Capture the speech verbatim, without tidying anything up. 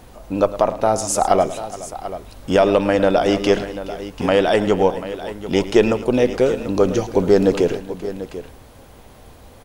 nga partage sa alal yàlla may na la ay kër may la ay njaboot li kenn ku nekk nga jox ko benn kër